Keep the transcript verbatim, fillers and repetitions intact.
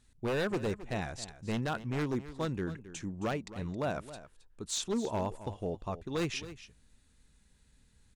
Wherever they passed, they not merely plundered to right and left, but slew off the whole population.